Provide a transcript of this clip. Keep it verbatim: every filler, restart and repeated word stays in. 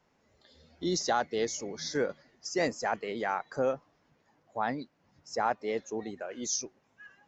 伊蛱蝶属是线蛱蝶亚科环蛱蝶族里的一属。